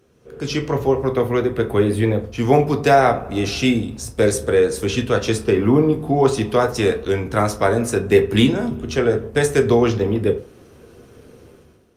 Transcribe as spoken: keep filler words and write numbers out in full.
cât și portofoliul de pe coeziune. Și vom putea ieși, sper, spre sfârșitul acestei luni cu o situație în transparență deplină, cu cele peste douăzeci de mii de